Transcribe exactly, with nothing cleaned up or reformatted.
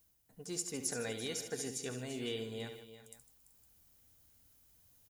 Действительно есть позитивные веяния.